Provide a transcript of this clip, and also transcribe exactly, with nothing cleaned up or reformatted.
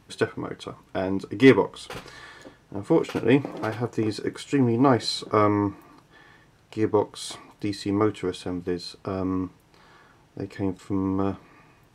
stepper motor and a gearbox. Unfortunately, I have these extremely nice um, gearbox D C motor assemblies. Um, they came from uh,